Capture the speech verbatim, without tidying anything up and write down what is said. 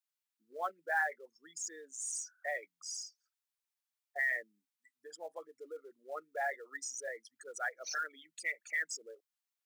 one bag of Reese's eggs, and this motherfucker delivered one bag of Reese's eggs because I apparently you can't cancel it